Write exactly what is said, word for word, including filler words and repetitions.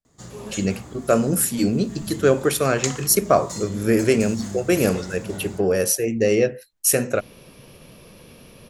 Que, né, que tu tá num filme e que tu é o personagem principal. Ve- Venhamos e convenhamos, né? Que, tipo, essa é a ideia central.